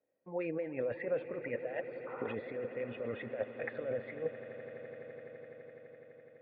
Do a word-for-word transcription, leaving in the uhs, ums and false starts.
El moviment i les seves propietats, posició, temps, velocitat, acceleració,